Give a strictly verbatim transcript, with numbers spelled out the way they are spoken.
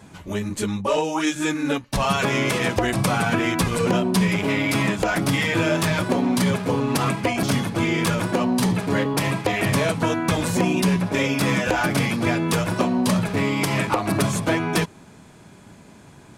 When Timbo is in the party, everybody put up their hands. I get a half a meal for my beach, you get a couple grand. Never gon' see the day that I ain't got the upper hand. I'm respected.